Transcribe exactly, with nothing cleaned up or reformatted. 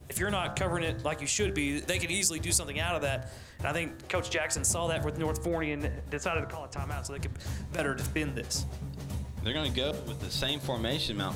If you're not covering it like you should be, they could easily do something out of that. And I think Coach Jackson saw that with North Forney and decided to call a timeout so they could better defend this. They're going to go with the same formation Mount